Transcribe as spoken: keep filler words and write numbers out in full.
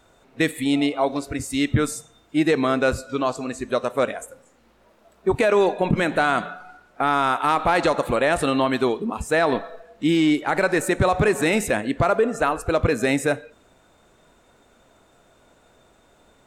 define alguns princípios e demandas do nosso município de Alta Floresta. Eu quero cumprimentar a, a A P A I de Alta Floresta, no nome do, do Marcelo, e agradecer pela presença e parabenizá-los pela presença